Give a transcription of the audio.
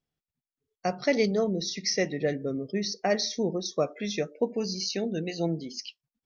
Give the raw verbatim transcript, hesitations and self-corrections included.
Après l'énorme succès de l'album russe, Alsou reçoit plusieurs propositions de maisons de disques.